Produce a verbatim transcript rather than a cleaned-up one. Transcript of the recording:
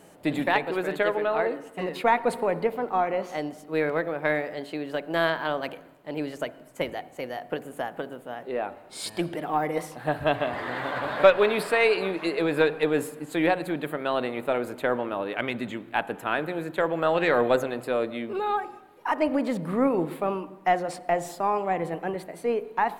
Did you think it was a terrible melody? And the track was for a different artist. And we were working with her, and she was just like, nah, I don't like it. And he was just like, save that, save that, put it to the side, put it to the side. Yeah. Stupid artist. But when you say you, it was a, it was, so you had it to a different melody and you thought it was a terrible melody. I mean, did you at the time think it was a terrible melody, or it wasn't until you? No, I think we just grew from as a, as songwriters and understand. See, I